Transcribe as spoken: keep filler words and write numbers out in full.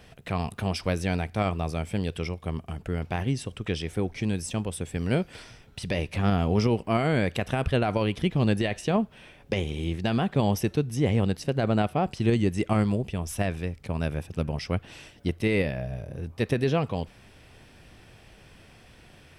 quand, quand on choisit un acteur dans un film, il y a toujours comme un peu un pari, surtout que j'ai fait aucune audition pour ce film-là. Puis ben quand, au jour un, quatre ans après l'avoir écrit, qu'on a dit action, ben évidemment qu'on s'est tous dit, hey, on a-tu fait de la bonne affaire? Puis là, il a dit un mot, puis on savait qu'on avait fait le bon choix. Il était, euh, t'étais déjà en compte.